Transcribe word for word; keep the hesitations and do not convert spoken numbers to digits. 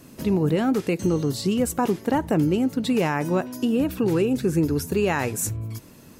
aprimorando tecnologias para o tratamento de água e efluentes industriais.